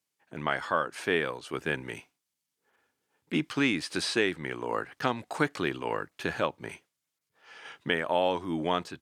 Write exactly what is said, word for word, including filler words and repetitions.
and my heart fails within me. Be pleased to save me, Lord. Come quickly, Lord, to help me. May all who want to